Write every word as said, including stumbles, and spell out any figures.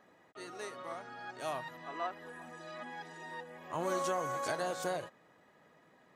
It's lit, bro. Yo. Hello? I'm with Joe. Got that fat.